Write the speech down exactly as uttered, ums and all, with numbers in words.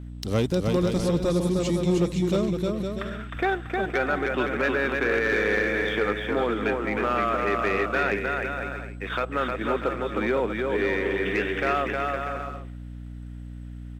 ראית אתמול את עשרת אלפים שהגיעו לכיכר? כן, כן, הפגנה מתוזמנת של השמאל, מזימה בעיניי, אחת מהמדינות המזויות, לרכב